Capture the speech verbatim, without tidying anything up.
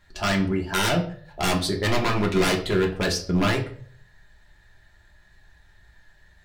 time we have. Um, so if anyone would like to request the mic,